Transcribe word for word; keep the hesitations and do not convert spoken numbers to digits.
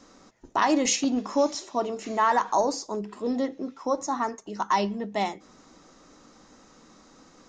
Beide schieden kurz vor dem Finale aus und gründeten kurzerhand ihre eigene Band.